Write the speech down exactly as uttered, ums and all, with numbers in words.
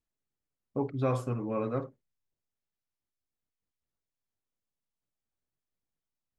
Çok güzel soru bu arada.